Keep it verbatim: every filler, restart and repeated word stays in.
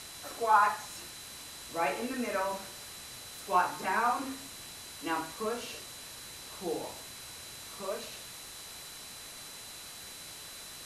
squats, right in the middle, squat down, now push, pull, push,